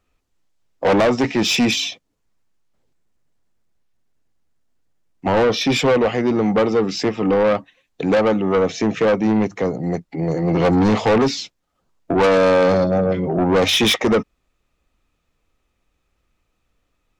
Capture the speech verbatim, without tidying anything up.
ولا قصدك الشيش؟ ما هو الشيش هو الوحيد اللي مبارزة بالسيف، اللي هو اللعبة اللي بيبقى لابسين فيها دي متك... مت... متغميين خالص، و... وبيبقى الشيش كده.